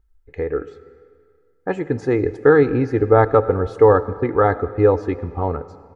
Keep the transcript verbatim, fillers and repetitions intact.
indicators. As you can see, it's very easy to back up and restore a complete rack of P L C components.